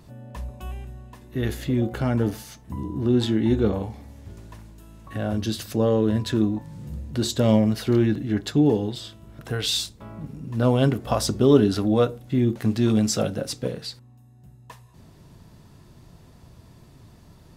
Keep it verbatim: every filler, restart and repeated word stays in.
If you kind of lose your ego and just flow into the stone through your tools, there's no end of possibilities of what you can do inside that space.